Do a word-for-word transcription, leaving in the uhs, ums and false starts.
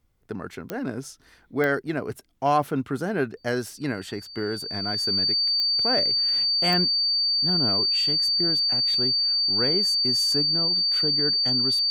The Merchant of Venice, where, you know, it's often presented as, you know, Shakespeare's anti-Semitic play. And no, no, Shakespeare's actually, race is signaled, triggered, and respected.